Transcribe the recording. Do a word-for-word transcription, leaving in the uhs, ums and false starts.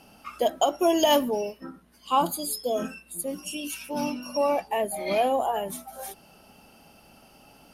The upper level houses the Century's food court as well as